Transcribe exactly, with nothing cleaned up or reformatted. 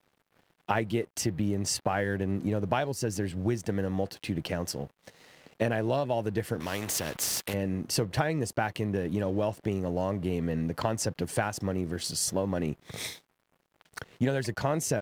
I get to be inspired. And, you know, the Bible says there's wisdom in a multitude of counsel. And I love all the different mindsets. And so tying this back into, you know, wealth being a long game and the concept of fast money versus slow money, you know, there's a concept